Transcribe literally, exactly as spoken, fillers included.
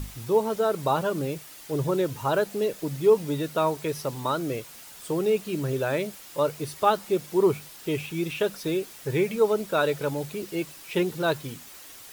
दो हज़ार बारह में उन्होंने भारत में उद्योग विजेताओं के सम्मान में सोने की महिलाएं और इस्पात के पुरुष के शीर्षक से रेडियो वन कार्यक्रमों की एक श्रृंखला की।